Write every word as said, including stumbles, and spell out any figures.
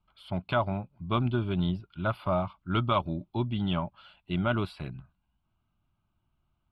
sont Caron, Baume de Venise, Lafare, Le Barroux, Aubignan et Malaucène.